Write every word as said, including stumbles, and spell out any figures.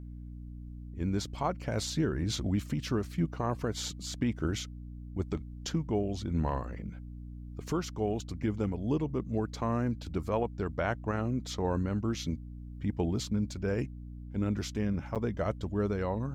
In this podcast series, we feature a few conference speakers with the two goals in mind. The first goal is to give them a little bit more time to develop their background so our members and people listening today can understand how they got to where they are.